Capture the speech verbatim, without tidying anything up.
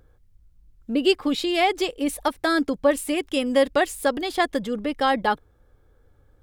मिगी खुशी ऐ जे इस हफ्तांत उप्पर सेह्त केंदर पर सभनें शा तजुर्बेकार डाक्टर